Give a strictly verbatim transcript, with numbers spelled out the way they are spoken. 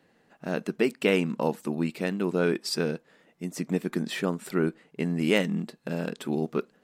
Uh, the big game of the weekend, although its uh, insignificance shone through in the end uh, to all but